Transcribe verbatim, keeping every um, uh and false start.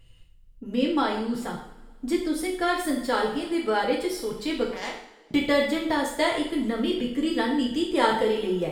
में मायूस आं जे तुसें घर संचालकें दे बारे च सोचे बगैर डिटर्जैंट आस्तै इक नमीं बिक्करी रणनीति त्यार करी लेई ऐ।